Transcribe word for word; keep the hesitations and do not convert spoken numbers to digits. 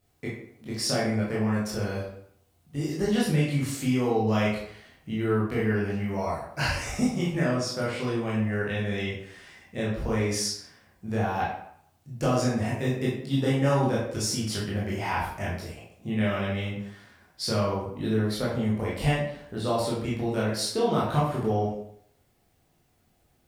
e exciting that they wanted to they they just make you feel like you're bigger than you are. You know, especially when you're in a in a place that doesn't ha it it you they know that the seats are gonna be half empty, you know what I mean? So, y they're expecting you to play Kent. There's also people that are still not comfortable